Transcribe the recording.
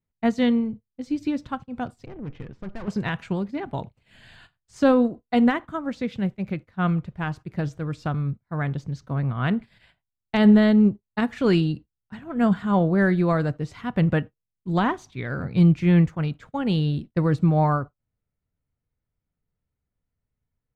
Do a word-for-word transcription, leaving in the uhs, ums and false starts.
as in as easy as talking about sandwiches. Like that was an actual example. So, and that conversation I think had come to pass because there was some horrendousness going on. And then actually, I don't know how aware you are that this happened, but last year in June twenty twenty, there was more